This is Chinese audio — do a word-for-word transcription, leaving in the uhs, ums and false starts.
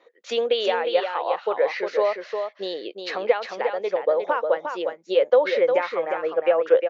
经历啊也好啊，或者是说你成长起来的那种文化环境，也都是人家衡量的一个标准。